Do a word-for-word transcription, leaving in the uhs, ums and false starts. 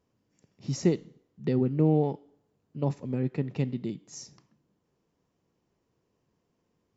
he said there were no North American candidates